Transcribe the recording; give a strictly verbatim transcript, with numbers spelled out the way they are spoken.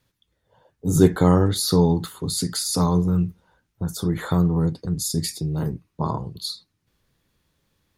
The car sold for six thousand three hundred and sixty-nine pounds.